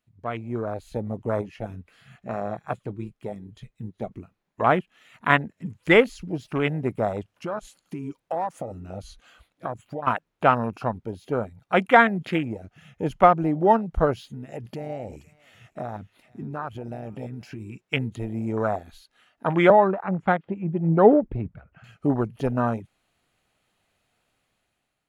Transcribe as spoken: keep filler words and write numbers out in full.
by U S immigration uh, at the weekend in Dublin, right? And this was to indicate just the awfulness of what Donald Trump is doing. I guarantee you, there's probably one person a day uh, not allowed entry into the U S. And we all, in fact, even know people who were denied